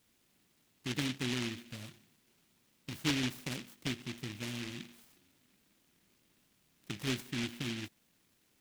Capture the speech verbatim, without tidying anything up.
We don't believe that if we incite people to violence, the gruesome things